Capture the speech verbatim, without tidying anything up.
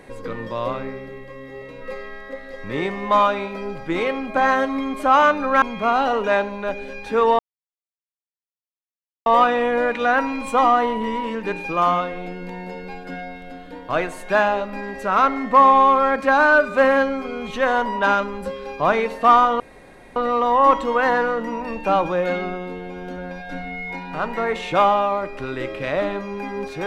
has gone by. Me mind been bent on rambling to Ireland's I did fly. I stamped on board a vision and I followed with the will, and I shortly came to